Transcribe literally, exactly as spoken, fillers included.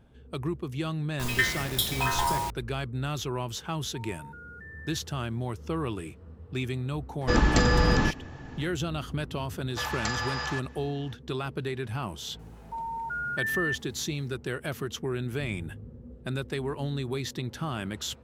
a group of young men decided to inspect the Gaib-Nazarov's house again, this time more thoroughly, leaving no corner untouched. Yerzhan Akhmetov and his friends went to an old, dilapidated house. At first, it seemed that their efforts were in vain, and that they were only wasting time exploring.